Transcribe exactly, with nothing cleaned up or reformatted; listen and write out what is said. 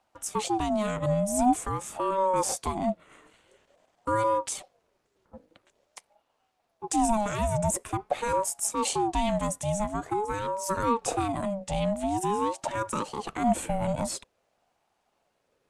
zwischen den Jahren sinnvoll fahren möchten. Und diese leise Diskrepanz zwischen dem, was diese Wochen sein sollten und dem, wie sie sich tatsächlich anfühlen, ist